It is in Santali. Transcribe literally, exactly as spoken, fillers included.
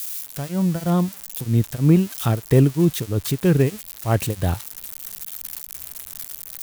ᱛᱟᱭᱚᱢ ᱫᱟᱨᱟᱢ ᱩᱱᱤ ᱛᱟᱹᱢᱤᱞ ᱟᱨ ᱛᱮᱞᱮᱜᱩ ᱪᱚᱞᱚᱛ ᱪᱤᱛᱟᱹᱨ ᱨᱮᱭ ᱯᱟᱴᱷ ᱞᱮᱫᱟ ᱾